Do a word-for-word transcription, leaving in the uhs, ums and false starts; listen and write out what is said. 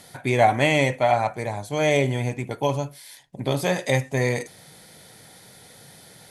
aspiras a metas, aspiras a sueños y ese tipo de cosas. Entonces, este,